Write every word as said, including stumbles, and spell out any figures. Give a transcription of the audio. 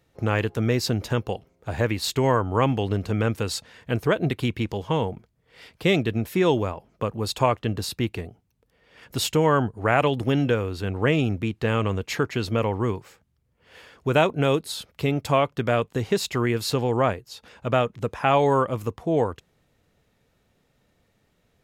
Night at the Mason Temple. A heavy storm rumbled into Memphis and threatened to keep people home. King didn't feel well, but was talked into speaking. The storm rattled windows and rain beat down on the church's metal roof. Without notes, King talked about the history of civil rights, about the power of the poor